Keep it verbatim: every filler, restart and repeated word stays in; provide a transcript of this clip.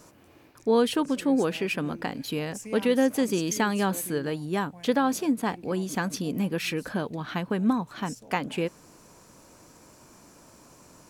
我说不出我是什么感觉，我觉得自己像要死了一样。直到现在，我一想起那个时刻，我还会冒汗，感觉